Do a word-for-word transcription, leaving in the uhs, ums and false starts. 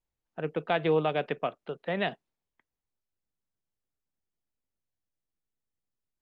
আর একটু কাজেও লাগাতে পারতো, তাই না?